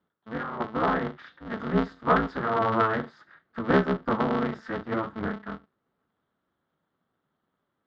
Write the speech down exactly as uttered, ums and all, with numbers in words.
we are obliged, at least once in our lives, to visit the holy city of Mecca.